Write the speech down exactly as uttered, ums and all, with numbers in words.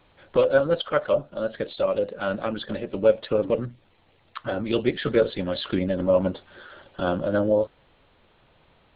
But uh, let's crack on and let's get started. And I'm just going to hit the web tour button. Um, you'll be should be able to see my screen in a moment, um, and then we'll